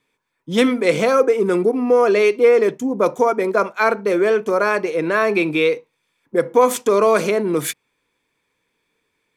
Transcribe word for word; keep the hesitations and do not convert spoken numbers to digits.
yimɓe heewɓe ina ngummo leyɗeele tuubakoɓe ngam arde weltorade e naange nge ɓe poftoro hen no